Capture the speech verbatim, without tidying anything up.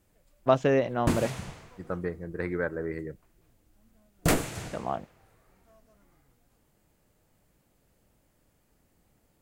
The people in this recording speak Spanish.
Base de nombre. Y también, Andrés Guiber, le dije yo. Demonio.